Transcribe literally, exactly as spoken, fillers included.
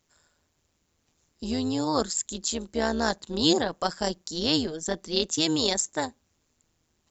юниорский чемпионат мира по хоккею за третье место